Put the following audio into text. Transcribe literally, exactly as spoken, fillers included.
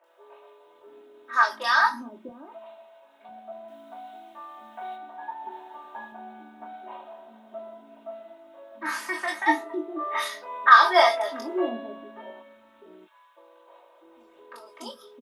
हाँ क्या? हाँ क्या? आ गया था तू?